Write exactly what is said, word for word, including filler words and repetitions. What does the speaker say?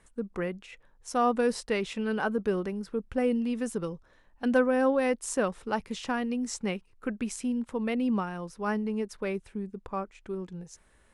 The bridge, Salvo Station and other buildings were plainly visible, and the railway itself, like a shining snake, could be seen for many miles winding its way through the parched wilderness.